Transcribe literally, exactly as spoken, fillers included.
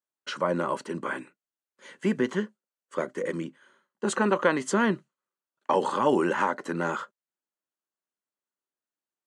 Schweine auf den Beinen. »Wie bitte?« fragte Emmy. »Das kann doch gar nicht sein.« Auch Raoul hakte nach.